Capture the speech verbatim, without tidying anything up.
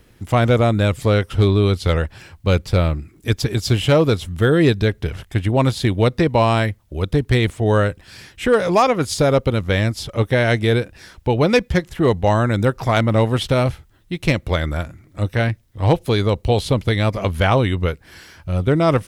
Find it on Netflix, Hulu, et cetera. But um, it's it's a show that's very addictive because you want to see what they buy, what they pay for it. Sure, a lot of it's set up in advance. Okay, I get it. But when they pick through a barn and they're climbing over stuff, you can't plan that. Okay, hopefully they'll pull something out of value, but uh, they're not a,